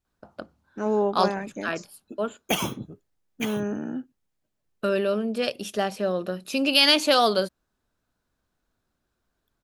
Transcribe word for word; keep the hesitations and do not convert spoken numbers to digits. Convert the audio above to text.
O! altı Bayağı geç. buçuktaydı spor. Hımm. Öyle olunca işler şey oldu. Çünkü gene şey oldu